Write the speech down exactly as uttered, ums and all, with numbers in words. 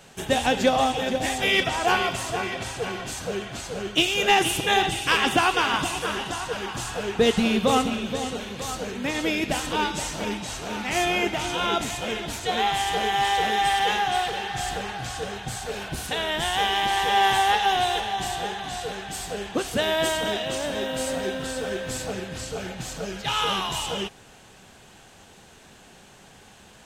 ده اجانب میبرم این اسم اعظمم به دیوان نمیدم نمیدم حسین